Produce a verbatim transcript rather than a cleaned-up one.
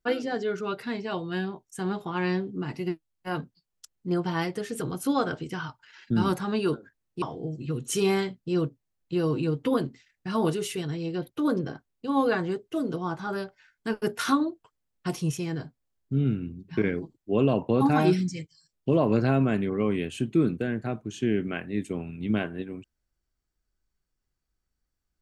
查一下，就是说看一下我们咱们华人买这个呃牛排都是怎么做的比较好。然后嗯他们有有有煎，有有有炖，然后我就选了一个炖的，因为我感觉炖的话，它的那个汤还挺鲜的，嗯，对，然后我老婆方法也她，很简单。我老婆她买牛肉也是炖，但是她不是买那种你买的那种